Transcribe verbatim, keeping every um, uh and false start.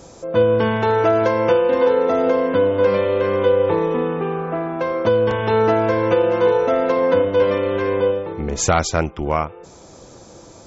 Meza Santua